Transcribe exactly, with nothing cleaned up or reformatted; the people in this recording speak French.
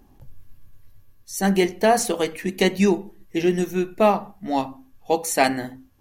Saint-Gueltas aurait tué Cadio, et je ne veux pas, moi, Roxane.